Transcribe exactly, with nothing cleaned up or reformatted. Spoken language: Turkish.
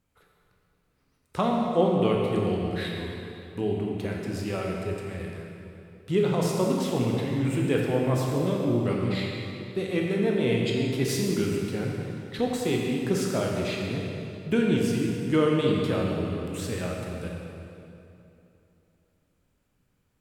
Tam on dört yıl olmuştu doğduğum kenti ziyaret etmeye. Bir hastalık sonucu yüzü deformasyona uğramış ve evlenemeyeceği kesin gözüken çok sevdiği kız kardeşini Döniz'i görme imkanı buldu bu seyahatinde.